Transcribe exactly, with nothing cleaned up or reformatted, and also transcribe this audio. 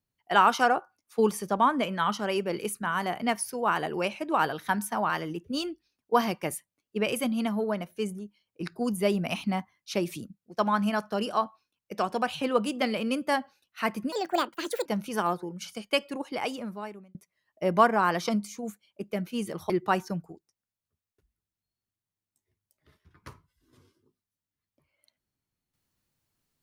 العشرة فولس طبعًا، لإن عشرة يبقى الاسم على نَفْسه وعلى الواحد وعلى الخمسة وعلى الاتنين وهكذا. يبقى إذًا هنا هو نفّذ لي الكود زي ما إحنا شايفين. وطبعًا هنا الطريقة تعتبر حلوة جدًا، لإن أنت هتتنقل للكولاب فهتشوف التنفيذ على طول، مش هتحتاج تروح لأي environment آآ برّه علشان تشوف التنفيذ الخاص بالPython كود.